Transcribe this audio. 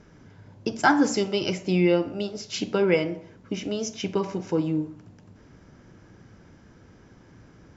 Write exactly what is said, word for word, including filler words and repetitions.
Its unassuming exterior means cheaper rent which means cheaper food for you